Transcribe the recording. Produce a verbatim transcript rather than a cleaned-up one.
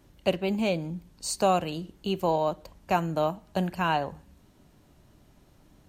Erbyn hyn, stori i fod ganddo yn cael.